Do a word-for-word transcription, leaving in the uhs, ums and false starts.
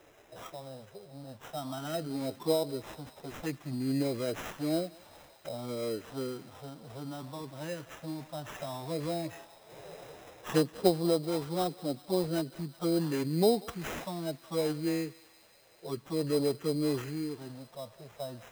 Ça malade ou encore de ce que c'est qu'une innovation. Euh, je, je, je n'aborderai absolument pas ça. En revanche, je trouve le besoin qu'on pose un petit peu les mots qui sont employés autour de l'automesure et du quantified